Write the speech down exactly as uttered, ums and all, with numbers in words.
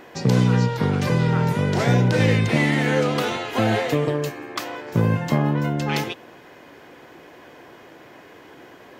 When they kneel and pray.